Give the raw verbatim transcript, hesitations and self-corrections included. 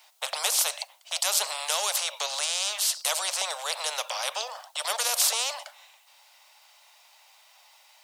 admits that he doesn't know if he believes everything written in the Bible. You remember that scene?